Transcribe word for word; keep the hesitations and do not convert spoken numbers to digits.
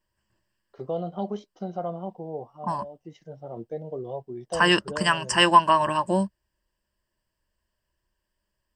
그거는 하고 싶은 사람 하고, 어, 하기 싫은 사람 빼는 걸로 하고, 일단은 자유, 그냥 그러면은, 자유관광으로 하고,